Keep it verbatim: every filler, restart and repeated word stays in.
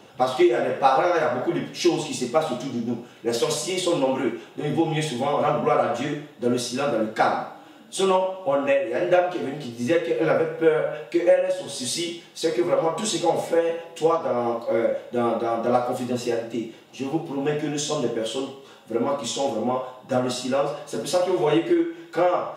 Parce qu'il y a des parents, il y a beaucoup de choses qui se passent autour de nous. Les sorciers sont nombreux. Donc il vaut mieux souvent rendre gloire à Dieu dans le silence, dans le calme. Sinon, on est, il y a une dame qui est venue qui disait qu'elle avait peur, qu'elle est son souci, c'est que vraiment tout ce qu'on fait, toi, dans, euh, dans, dans, dans la confidentialité. Je vous promets que nous sommes des personnes vraiment qui sont vraiment dans le silence. C'est pour ça que vous voyez que quand